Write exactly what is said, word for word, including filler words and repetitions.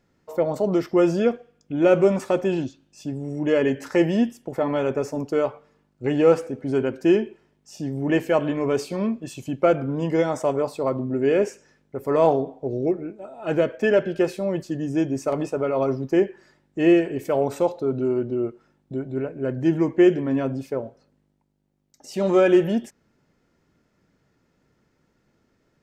faire en sorte de choisir la bonne stratégie. Si vous voulez aller très vite pour fermer un data center, Riost est plus adapté. Si vous voulez faire de l'innovation, il ne suffit pas de migrer un serveur sur A W S. Il va falloir adapter l'application, utiliser des services à valeur ajoutée et, et faire en sorte de, de, de, de la, la développer de manière différente. Si on veut aller vite,